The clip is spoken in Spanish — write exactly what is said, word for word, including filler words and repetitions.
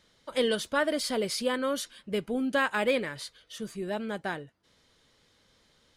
en los Padres Salesianos de Punta Arenas, su ciudad natal.